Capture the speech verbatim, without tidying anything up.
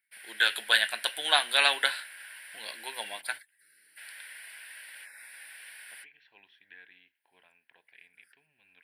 Udah kebanyakan tepung lah, enggak lah udah. Enggak, gue gak makan. Tapi solusi dari kurang protein itu menurut